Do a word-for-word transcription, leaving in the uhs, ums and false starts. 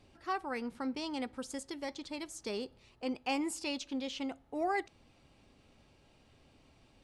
Recovering from being in a persistent vegetative state, an end-stage condition, or a